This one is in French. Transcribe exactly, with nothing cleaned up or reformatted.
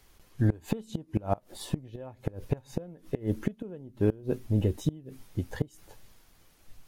Le fessier plat suggère que la personne est plutôt vaniteuse, négative et triste.